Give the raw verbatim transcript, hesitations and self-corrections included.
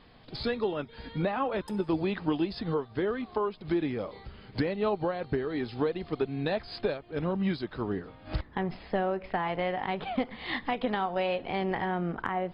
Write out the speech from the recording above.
single, and now at the end of the week releasing her very first video. Danielle Bradbury is ready for the next step in her music career. I'm so excited. I, can, I cannot wait, and um, I've